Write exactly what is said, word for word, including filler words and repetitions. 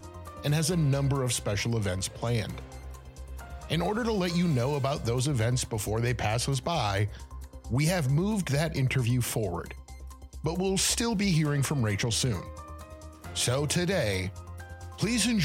and has a number of special events planned. In order to let you know about those events before they pass us by, we have moved that interview forward, but we'll still be hearing from Rachel soon. So today, please enjoy